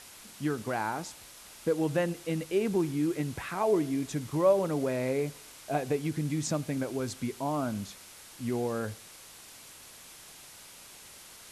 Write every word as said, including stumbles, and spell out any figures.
your grasp that will then enable you, empower you to grow in a way uh, that you can do something that was beyond your